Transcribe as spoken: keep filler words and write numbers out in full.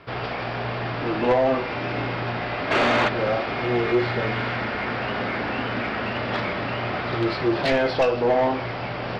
the blower, and uh, move this thing. So this little pan started blowing.